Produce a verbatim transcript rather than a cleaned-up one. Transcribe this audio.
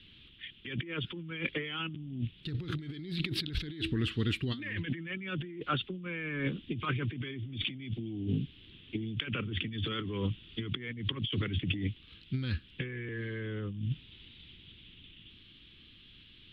Γιατί ας πούμε εάν... Και που εκμηδενίζει και τις ελευθερίες πολλές φορές του άλλου. Ναι, με την έννοια ότι ας πούμε υπάρχει αυτή η περίφημη σκηνή που... η τέταρτη σκηνή στο έργο, η οποία είναι η πρώτη σοκαριστική. Ναι. Ε,